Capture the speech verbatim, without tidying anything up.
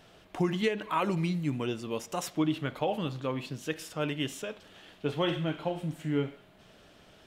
Polieren, Aluminium oder sowas. Das wollte ich mir kaufen. Das ist, glaube ich, ein sechsteiliges Set. Das wollte ich mir kaufen für